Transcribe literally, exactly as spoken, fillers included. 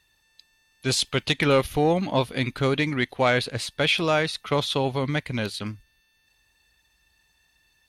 This particular form of encoding requires a specialized crossover mechanism.